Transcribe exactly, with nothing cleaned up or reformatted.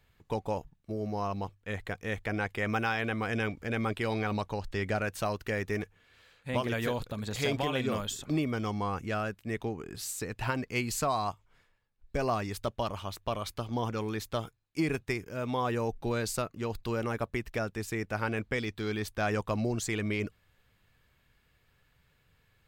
koko muu maailma ehkä, ehkä näkee. Mä näen enemmän, enemmän, enemmänkin ongelmakohtia Gareth Southgatein henkilöjohtamisessa ja valinnoissa. Nimenomaan, ja et niinku, se, että hän ei saa pelaajista parhaasta, parasta mahdollista irti maajoukkueessa johtuen aika pitkälti siitä hänen pelityylistään, joka mun silmiin